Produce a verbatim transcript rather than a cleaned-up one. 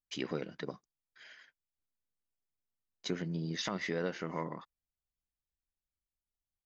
体会了，对吧？就是你上学的时候，